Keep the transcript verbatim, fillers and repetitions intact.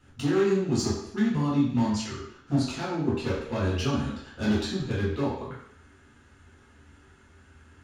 Geryon was a three-bodied monster whose cattle were kept by a giant and a two-headed dog.